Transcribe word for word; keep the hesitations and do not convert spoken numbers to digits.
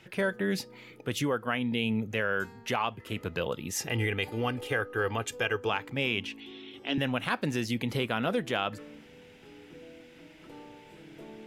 characters, but you are grinding their job capabilities, and you're going to make one character a much better black mage. And then what happens is you can take on other jobs.